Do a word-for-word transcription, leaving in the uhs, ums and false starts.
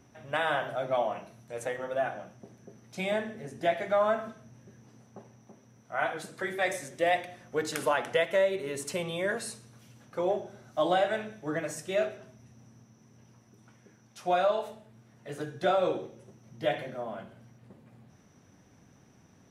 nine-agon. That's how you remember that one. ten is decagon. All right, which the prefix is dec, which is like decade, is ten years. Cool. eleven, we're going to skip. twelve is a dodecagon.